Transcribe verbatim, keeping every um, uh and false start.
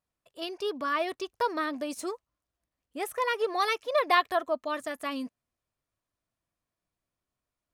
Antibiotic त माग्दैछु! यसका लागि मलाई किन डाक्टरको पर्चा चाहिन्छ?